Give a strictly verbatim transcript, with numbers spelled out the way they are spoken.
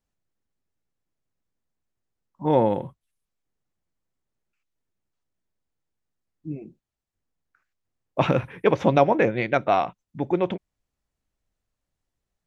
おう。うん。あ、やっぱそんなもんだよね。なんか、僕の友